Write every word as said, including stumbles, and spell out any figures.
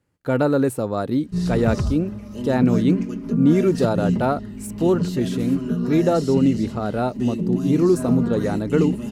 ಕಡಲಲೆ ಸವಾರಿ, kayaking, canoeing, ನೀರು ಜಾರಾಟ, sport phishing, ಕ್ರೀಡಾ ದೋಣಿ ವಿಹಾರ ಮತ್ತು ಇರುಳು ಸಮುದ್ರಯಾನಗಳು